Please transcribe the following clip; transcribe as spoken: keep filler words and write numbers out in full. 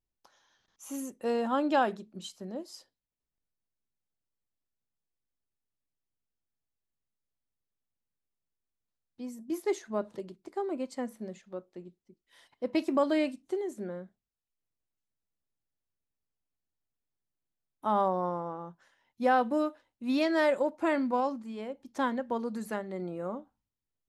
Siz e, hangi ay gitmiştiniz? Biz biz de Şubat'ta gittik ama geçen sene Şubat'ta gittik. E peki baloya gittiniz mi? Aa, ya bu Wiener Opernball diye bir tane balo düzenleniyor.